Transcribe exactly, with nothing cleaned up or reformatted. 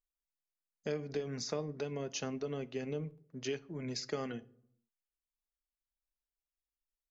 Ev demsal dema çandina genim, cih û nîskan e.